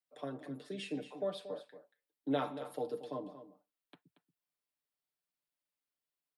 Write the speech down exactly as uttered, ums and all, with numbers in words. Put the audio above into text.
upon completion of coursework, not a full diploma.